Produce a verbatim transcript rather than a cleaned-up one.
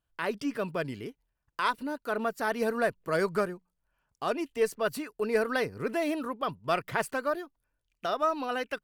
IT कम्पनीले आफ्ना कर्मचारीहरूलाई प्रयोग गऱ्यो अनि त्यसपछि उनीहरूलाई हृदयहीन रूपमा बर्खास्त गऱ्यो तब मलाई त